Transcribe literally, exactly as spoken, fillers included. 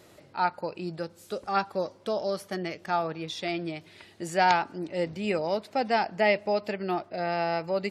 Ako, i do to, ako to ostane kao rješenje za dio otpada, da je potrebno voditi